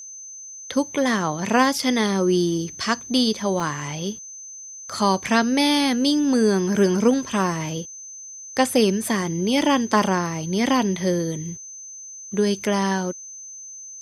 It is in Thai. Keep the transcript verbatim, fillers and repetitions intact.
ทุกเหล่าราชนาวีภักดีถวายขอพระแม่มิ่งเมืองเรืองรุ่งพรายเกษมสันต์นิรันตรายนิรันดร์เทินด้วยเกล้า